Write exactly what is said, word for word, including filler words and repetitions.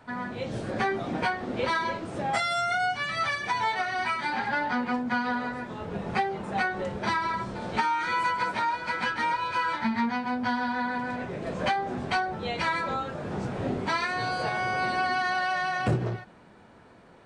It's, it's inside.